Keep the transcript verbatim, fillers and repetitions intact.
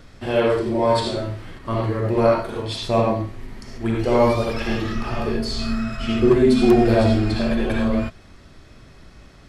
Hair of the wise man under a black god's thumb. We dance like painted puppets. She breathes orgasm technicolor.